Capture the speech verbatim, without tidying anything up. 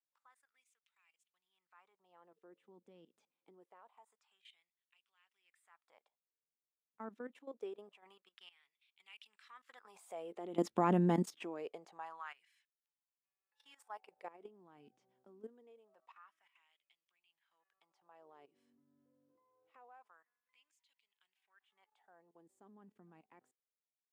pleasantly surprised when he invited me on a virtual date, and without hesitation, I gladly accepted. Our virtual dating journey began, and I can confidently say that it has brought immense joy into my life. He is like a guiding light, illuminating the path ahead and bringing hope into my life. However, things took an unfortunate turn when someone from my ex